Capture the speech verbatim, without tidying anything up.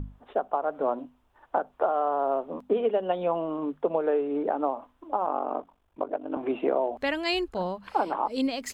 sa para doon. At uh, iilan lang yung tumuloy ano, uh, mag-ano ng V C O. Pero ngayon po, ano? ine